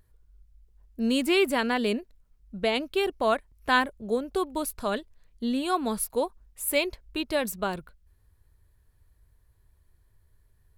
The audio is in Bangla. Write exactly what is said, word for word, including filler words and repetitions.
নিজেই জানালেন, ব্যাঙ্কের পর তাঁর গন্তব্যস্থল লিয়ঁ মস্কো সেন্ট পিটার্সবার্গ